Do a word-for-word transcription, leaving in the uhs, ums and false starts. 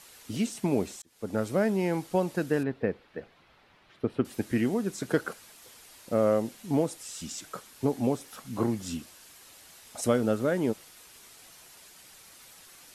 Есть мостик под названием Понте делле Тетте, что, собственно, переводится как э, мост сисек, ну, мост груди. Свое название